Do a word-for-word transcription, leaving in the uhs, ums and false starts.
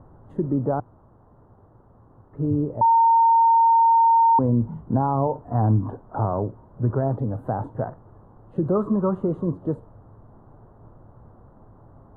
should be done. P between now and uh, the granting of fast track. Should those negotiations just